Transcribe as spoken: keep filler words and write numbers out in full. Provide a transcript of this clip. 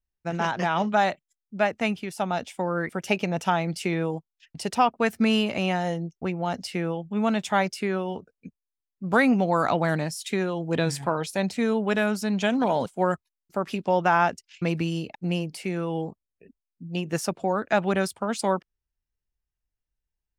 than that now, but but thank you so much for for taking the time to to talk with me. And we want to we want to try to bring more awareness to Widows yeah. First and to widows in general for for people that maybe need to need the support of Widows Purse or